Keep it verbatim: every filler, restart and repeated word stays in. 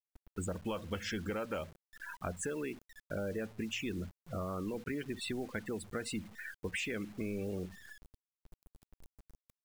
зарплат в больших городах, а целый э, ряд причин. А, но прежде всего хотел спросить, вообще, э,